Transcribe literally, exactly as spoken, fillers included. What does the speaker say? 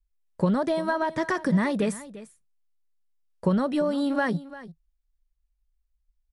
この電話は高くないです。この病院は